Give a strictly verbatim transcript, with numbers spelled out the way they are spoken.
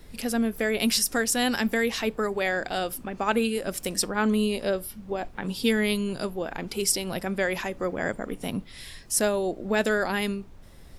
Because I'm a very anxious person, I'm very hyper aware of my body, of things around me, of what I'm hearing, of what I'm tasting. Like, I'm very hyper aware of everything. So whether I'm